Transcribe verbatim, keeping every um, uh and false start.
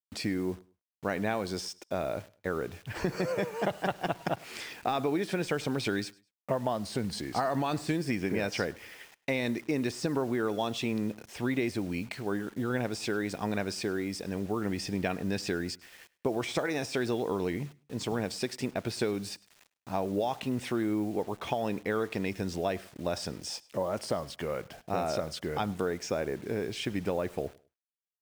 to right now is just uh, arid. uh, but we just finished our summer series. Our monsoon season. Our, our monsoon season, yes. Yeah, that's right. And in December, we are launching three days a week where you're, you're going to have a series, I'm going to have a series, and then we're going to be sitting down in this series. But we're starting that series a little early, and so we're going to have sixteen episodes uh, walking through what we're calling Eric and Nathan's life lessons. Oh, that sounds good. That uh, sounds good. I'm very excited. Uh, it should be delightful.